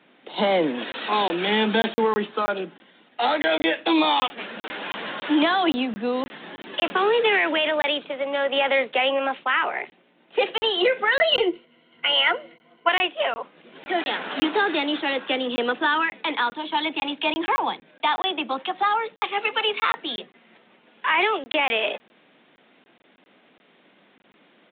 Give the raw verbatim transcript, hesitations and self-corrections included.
Pens. Oh, man, back to where we started. I'll go get them off. No, you goof. If only there were a way to let each of them know the other is getting them a flower. Tiffany, you're brilliant. I am? What'd I do? So, yeah, you tell Danny Charlotte's getting him a flower, and I'll tell Charlotte Danny's getting her one. That way, they both get flowers, and everybody's happy. I don't get it.